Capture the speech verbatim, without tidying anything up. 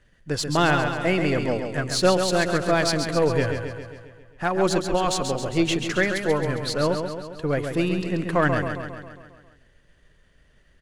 This mild, amiable, and self-sacrificing Kohen, how was it possible that he should transform himself to a fiend incarnate?